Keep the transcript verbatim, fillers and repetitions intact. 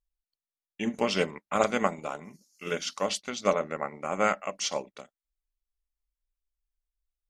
Imposem a la demandant les costes de la demandada absolta.